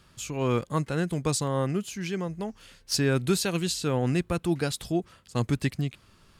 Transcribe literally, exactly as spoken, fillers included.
sur euh, internet. On passe à un autre sujet maintenant, c'est euh, deux services en hépato-gastro, c'est un peu technique.